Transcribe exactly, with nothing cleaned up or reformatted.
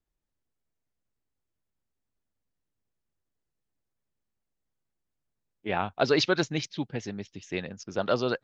Ja, also ich würde es nicht zu pessimistisch sehen insgesamt. Also